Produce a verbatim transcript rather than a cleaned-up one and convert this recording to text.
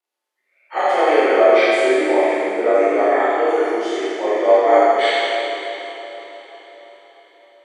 حتی اگر به روش سوم افتید و روید بر اهداف توسعه پایدار قدم بشنهید.